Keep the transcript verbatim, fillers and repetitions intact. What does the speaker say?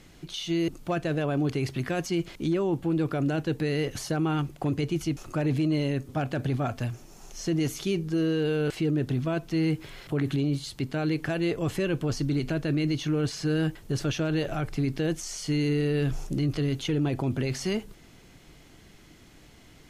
Și poate avea mai multe explicații. Eu o pun deocamdată pe seama competiției cu care vine partea privată. Se deschid firme private, policlinici, spitale, care oferă posibilitatea medicilor să desfășoare activități dintre cele mai complexe.